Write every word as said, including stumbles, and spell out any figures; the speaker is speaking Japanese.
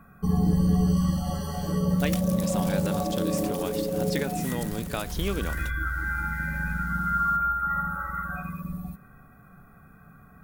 はい、皆さんおはようございます。チョウです。今日ははちがつのむいか金曜日の